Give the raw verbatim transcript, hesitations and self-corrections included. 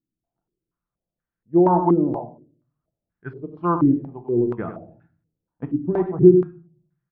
Your will is subservient to the will of God. And you pray for His